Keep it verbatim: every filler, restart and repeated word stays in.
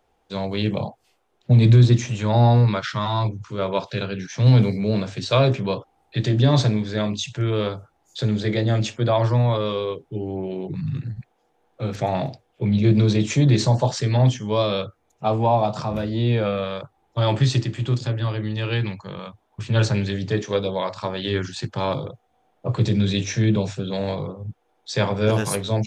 Ils ont envoyé, bah, on est deux étudiants, machin, vous pouvez avoir telle réduction. Et donc, bon, on a fait ça. Et puis, bah, c'était bien, ça nous faisait un petit peu, euh, ça nous faisait gagner un petit peu d'argent euh, au, euh, enfin, au milieu de nos études et sans forcément, tu vois, euh, avoir à travailler. Euh... ouais, en plus, c'était plutôt très bien rémunéré. Donc, euh, au final, ça nous évitait, tu vois, d'avoir à travailler, je sais pas, euh, à côté de nos études en faisant euh, serveur, par Intéressant. exemple.